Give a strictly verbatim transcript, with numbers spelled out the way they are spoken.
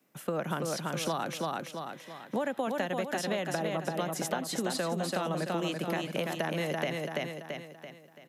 förhandsslag. Slag, slag. Vår reporter Rebecka Svedberg var på plats i Stadshuset och hon talade med politiker efter mötet.